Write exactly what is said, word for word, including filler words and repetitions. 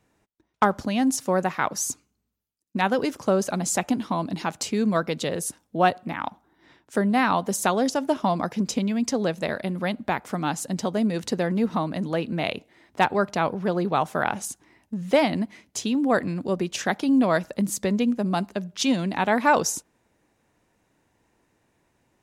Our plans for the house. Now that we've closed on a second home and have two mortgages, what now? For now, the sellers of the home are continuing to live there and rent back from us until they move to their new home in late May. That worked out really well for us. Then, Team Wharton will be trekking north and spending the month of June at our house.